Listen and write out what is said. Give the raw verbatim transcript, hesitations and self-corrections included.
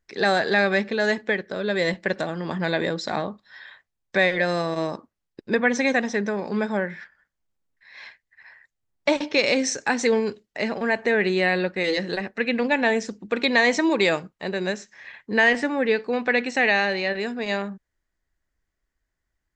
La, la vez que lo despertó, lo había despertado nomás, no lo había usado. Pero me parece que están haciendo un mejor. Es que es así un, es una teoría lo que ellos, la- porque nunca nadie supo, porque nadie se murió, ¿entendés? Nadie se murió como para que Sara diga, Dios mío.